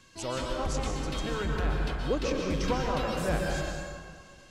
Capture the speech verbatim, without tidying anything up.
Are impossible to tear in half. What should we try on next?